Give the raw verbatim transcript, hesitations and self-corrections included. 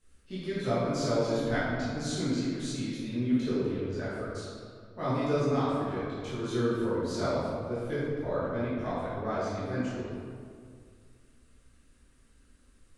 He gives up and sells his patent as soon as he perceives the inutility of his efforts, while he does not forget to reserve for himself the fifth part of any profit arising eventually.